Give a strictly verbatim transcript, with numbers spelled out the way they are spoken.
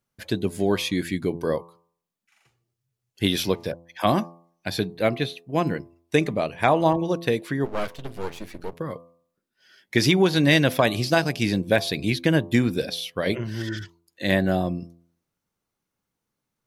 to divorce you if you go broke. He just looked at me. Huh? I said, I'm just wondering. Think about it. How long will it take for your wife to divorce you if you go broke? Because he wasn't in a fight. He's not like he's investing. He's going to do this, right? Mm-hmm. And um,